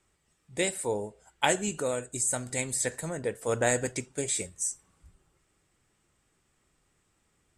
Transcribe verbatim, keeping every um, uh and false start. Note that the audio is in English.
Therefore, I V guard is sometimes recommended for diabetic patients.